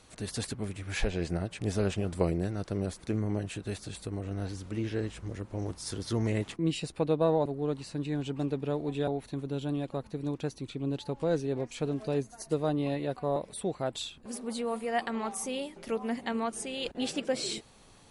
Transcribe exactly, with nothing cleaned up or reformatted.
To jest coś, co powinniśmy szerzej znać, niezależnie od wojny, natomiast w tym momencie to jest coś, co może nas zbliżyć, może pomóc zrozumieć. Mi się spodobało, w ogóle nie sądziłem, że będę brał udział w tym wydarzeniu jako aktywny uczestnik, czyli będę czytał poezję, bo przyszedłem tutaj zdecydowanie jako słuchacz. Wzbudziło wiele emocji, trudnych emocji. Jeśli ktoś